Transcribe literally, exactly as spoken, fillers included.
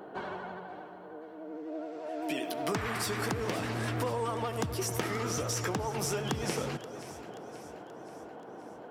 Підбиті крила, поламані кістки за склом заліза.